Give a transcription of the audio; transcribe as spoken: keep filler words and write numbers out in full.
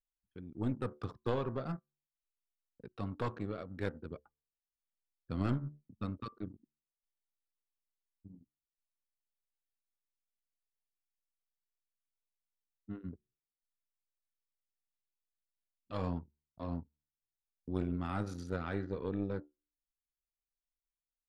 ال... وانت بتختار بقى تنتقي بقى بجد بقى. تمام، تنتقي. مم. اه اه. والمعزة عايز اقول لك،